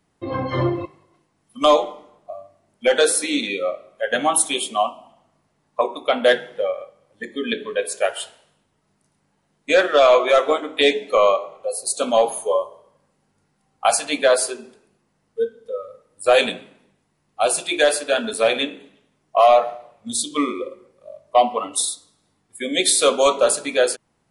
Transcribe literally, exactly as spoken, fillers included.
Now, uh, let us see uh, a demonstration on how to conduct liquid-liquid uh, extraction. Here uh, we are going to take uh, the system of uh, acetic acid with uh, xylene. Acetic acid and xylene are miscible uh, components. If you mix uh, both acetic acid